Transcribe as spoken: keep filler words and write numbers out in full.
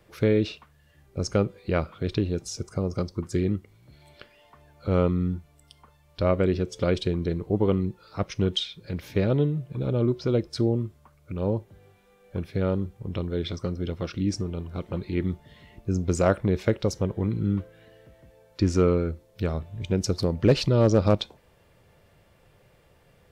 fähig. Das kann, ja, richtig, jetzt, jetzt kann man es ganz gut sehen. Ähm, da werde ich jetzt gleich den, den oberen Abschnitt entfernen in einer Loop-Selektion. Genau, entfernen und dann werde ich das Ganze wieder verschließen und dann hat man eben diesen besagten Effekt, dass man unten diese, ja, ich nenne es jetzt mal Blechnase hat.